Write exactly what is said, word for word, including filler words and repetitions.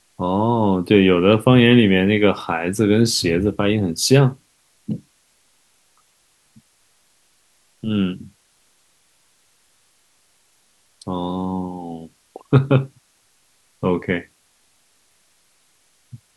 哦，对，有的方言里面那个孩子跟鞋子发音很像。嗯，哦，OK。